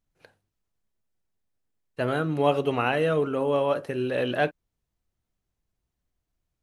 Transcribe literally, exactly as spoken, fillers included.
تمام، واخده معايا، واللي هو وقت ال- الاكل.